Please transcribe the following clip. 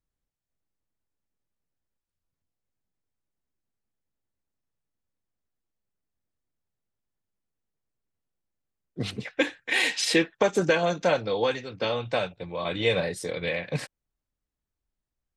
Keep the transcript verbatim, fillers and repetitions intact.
出発ダウンタウンの終わりのダウンタウンってもうありえないですよね。